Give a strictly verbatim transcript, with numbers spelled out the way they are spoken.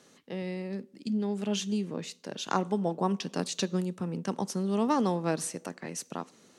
inną wrażliwość też. Albo mogłam czytać, czego nie pamiętam, ocenzurowaną wersję, taka jest prawda.